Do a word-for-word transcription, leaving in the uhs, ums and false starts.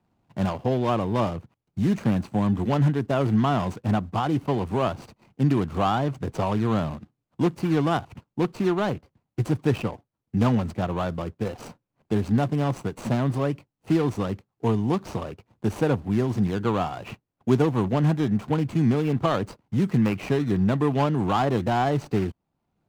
and a whole lot of love, you transformed one hundred thousand miles and a body full of rust into a drive that's all your own. Look to your left. Look to your right. It's official. No one's got a ride like this. There's nothing else that sounds like, feels like, or looks like the set of wheels in your garage. With over one hundred twenty-two million parts, you can make sure your number one ride or die stays